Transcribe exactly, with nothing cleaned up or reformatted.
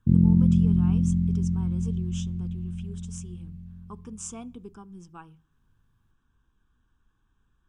The moment he arrives, it is my resolution that you refuse to see him or consent to become his wife.